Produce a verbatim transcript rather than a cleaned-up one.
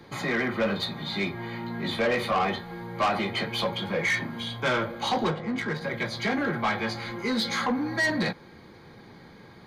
The theory of relativity is verified by the eclipse observations. The public interest that gets generated by this is tremendous.